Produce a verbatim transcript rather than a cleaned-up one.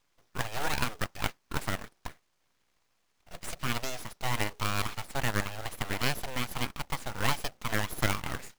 Yksi päivä viisas työräntää ja lähde Suravan juhlistamaan ensimmäisenä, että surua esittelyä seuraus.